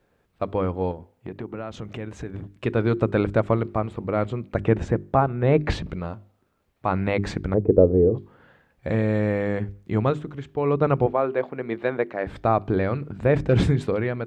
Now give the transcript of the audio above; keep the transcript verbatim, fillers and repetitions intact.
θα πω εγώ. Γιατί ο Μπράνσον κέρδισε και τα δύο τα τελευταία φάουλ πάνω στον Μπράνσον. Τα κέρδισε πανέξυπνα. Πανέξυπνα και τα δύο. Ε, οι ομάδες του Chris Paul όταν αποβάλλονται έχουν μηδέν δεκαεπτά πλέον. Δεύτερο στην ιστορία με